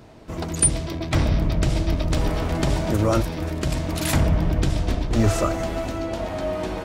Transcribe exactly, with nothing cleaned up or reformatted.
You run, you fight.